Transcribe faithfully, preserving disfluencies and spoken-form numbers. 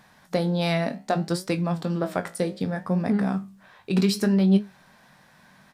stejně tam to stigma v tomhle fakt cítím jako mega. Hmm. I když to není